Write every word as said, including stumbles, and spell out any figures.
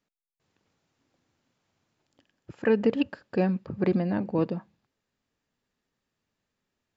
фредерик кемп времена года